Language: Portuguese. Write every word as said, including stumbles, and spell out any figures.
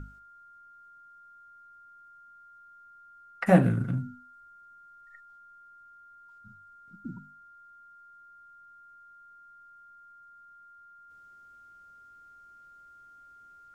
Cara,